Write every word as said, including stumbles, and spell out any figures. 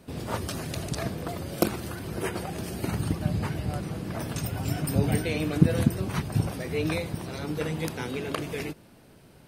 दो घंटे यहीं मंदिर में तो बैठेंगे, आराम करेंगे, टांगे लंबी करेंगे।